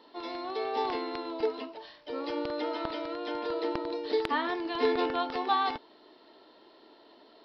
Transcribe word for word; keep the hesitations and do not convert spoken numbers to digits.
I'm gonna buckle my